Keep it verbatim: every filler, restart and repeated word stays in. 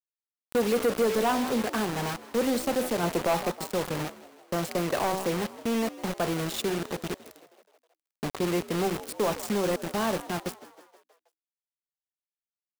Tog lite deodorant under armarna och rusade sedan tillbaka till sovrummet. De slängde av sig nattlinnet och hoppade in en kjol och blick. Hon kunde inte motstå att snurra ett varv framför